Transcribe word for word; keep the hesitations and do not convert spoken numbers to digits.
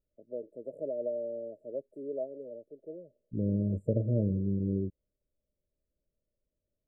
انت داخل على حاجات تقيلة يعني على طول كده؟ ما الصراحة يعني